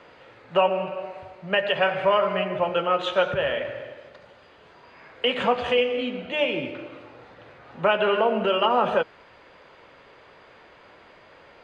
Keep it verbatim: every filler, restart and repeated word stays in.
dan met de hervorming van de maatschappij. Ik had geen idee waar de landen lagen.